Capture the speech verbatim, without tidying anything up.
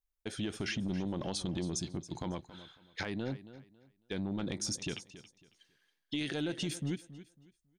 vier verschiedene Nummern aus von dem, was ich mitbekommen habe. Keine der Nummern existiert. Gehe relativ